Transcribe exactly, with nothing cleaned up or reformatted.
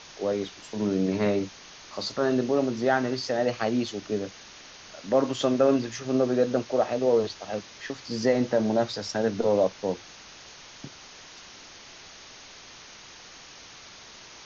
كويس وصلوا للنهائي، خاصة إن بيراميدز يعني لسه نادي حديث وكده. برضه صن داونز بشوف إنه بيقدم كرة حلوة ويستحق. شفت إزاي أنت المنافسة السنة دي في دوري الأبطال؟